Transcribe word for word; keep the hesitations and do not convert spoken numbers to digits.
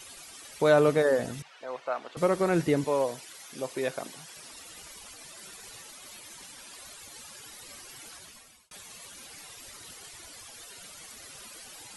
Fue algo que me gustaba mucho, pero con el tiempo lo fui dejando.